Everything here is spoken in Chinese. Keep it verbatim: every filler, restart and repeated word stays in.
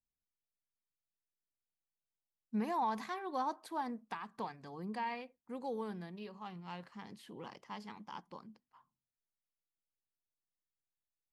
没有啊，他如果要突然打短的，我应该如果我有能力的话，应该看得出来他想打短的吧。